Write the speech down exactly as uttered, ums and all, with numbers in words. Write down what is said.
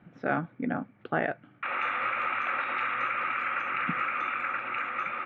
So, you know, play it.